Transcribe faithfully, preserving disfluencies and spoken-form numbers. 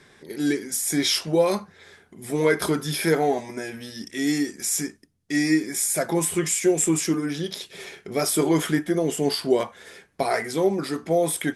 Les, ses choix vont être différents, à mon avis, et c'est, et sa construction sociologique va se refléter dans son choix. Par exemple, je pense que